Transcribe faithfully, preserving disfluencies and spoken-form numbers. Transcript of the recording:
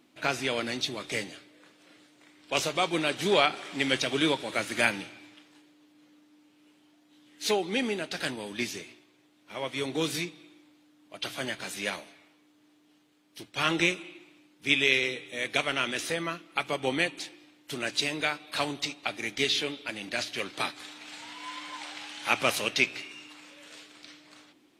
kazi ya wananchi wa Kenya, kwa sababu najua nimechaguliwa kwa kazi gani. So mimi nataka niwaulize hawa viongozi watafanya kazi yao. Tupange vile eh, governor amesema hapa Bomet tunajenga County Aggregation and Industrial Park hapa Sotik.